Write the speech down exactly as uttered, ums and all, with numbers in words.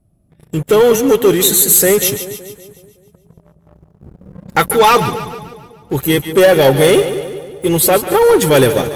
Então os motoristas se sentem acuados, porque pega alguém e não sabe para onde vai levar.